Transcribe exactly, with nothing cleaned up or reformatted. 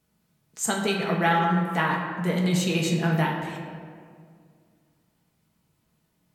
something around that, the initiation of that